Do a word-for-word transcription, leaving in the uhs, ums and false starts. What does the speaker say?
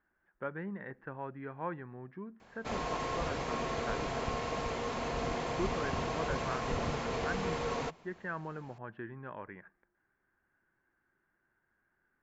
و بین اتحادیه‌های موجود سه تا ساختار اساسی تعریف شده. دو تا اتحاد از مردمان خودمند اینجا، یکی هم مال مهاجرین آریان.